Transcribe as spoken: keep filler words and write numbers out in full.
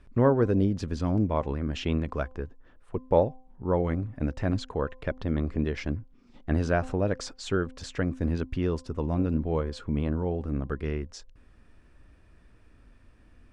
Nor were the needs of his own bodily machine neglected. Football, rowing, and the tennis court kept him in condition, and his athletics served to strengthen his appeals to the London boys whom he enrolled in the brigades.